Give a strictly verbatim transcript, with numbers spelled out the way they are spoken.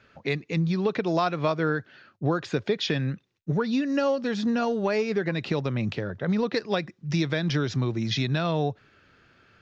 And and you look at a lot of other works of fiction where you know there's no way they're going to kill the main character. I mean, look at like the Avengers movies. You know,